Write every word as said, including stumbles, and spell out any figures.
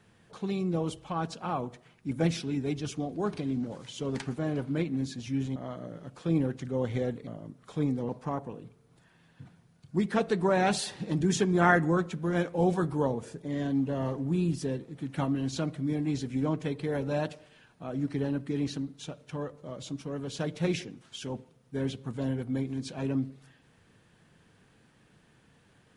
clean those pots out, eventually they just won't work anymore. So the preventative maintenance is using uh, a cleaner to go ahead and uh, clean them up properly. We cut the grass and do some yard work to prevent overgrowth and uh, weeds that could come in. In some communities, if you don't take care of that, uh, you could end up getting some, uh, some sort of a citation. So there's a preventative maintenance item.